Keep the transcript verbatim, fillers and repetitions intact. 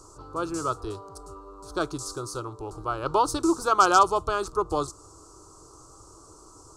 Pode me bater. Vou ficar aqui descansando um pouco, vai. É bom sempre que eu quiser malhar, eu vou apanhar de propósito.